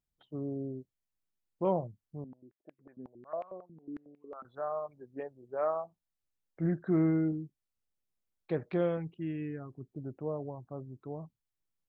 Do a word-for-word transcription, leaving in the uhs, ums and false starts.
Mmh, bon, mmh, type d'événement où l'argent devient déjà plus que quelqu'un qui est à côté de toi ou en face de toi.